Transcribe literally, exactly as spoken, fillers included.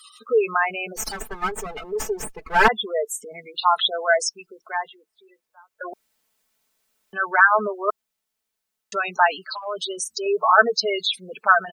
My name is Tesla Munson, and this is the Graduate Standard Talk Show, where I speak with graduate students about the world and around the world. Joined by ecologist Dave Armitage from the Department